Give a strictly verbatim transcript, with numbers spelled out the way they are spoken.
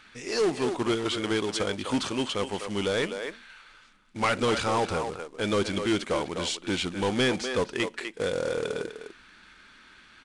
heel veel coureurs in de wereld zijn die goed genoeg zijn voor Formule één, maar het nooit gehaald hebben en nooit in de buurt komen. Dus, dus het moment dat ik uh,